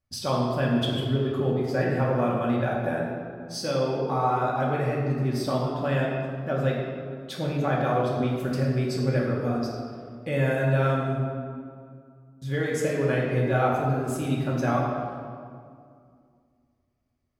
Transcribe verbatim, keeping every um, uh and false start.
installment plan, which was really cool because I didn't have a lot of money back then. So uh, I went ahead and did the installment plan. That was like twenty-five dollars a week for ten weeks or whatever it was. And um, I was very excited when I paid that off. And then the C D comes out.